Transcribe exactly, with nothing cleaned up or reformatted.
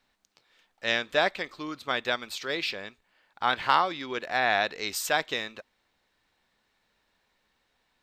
And that concludes my demonstration on how you would add a second